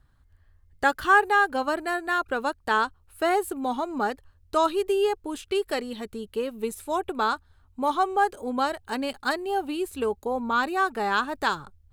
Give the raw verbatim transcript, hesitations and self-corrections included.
તખારના ગવર્નરના પ્રવક્તા ફૈઝ મોહમ્મદ તૌહિદીએ પુષ્ટિ કરી હતી કે વિસ્ફોટમાં મોહમ્મદ ઉમર અને અન્ય વીસ લોકો માર્યા ગયા હતા.